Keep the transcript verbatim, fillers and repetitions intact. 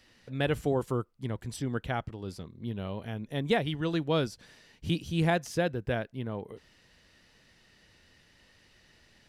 metaphor for, you know, consumer capitalism, you know, and, and yeah, he really was, he, he had said that, that, you know,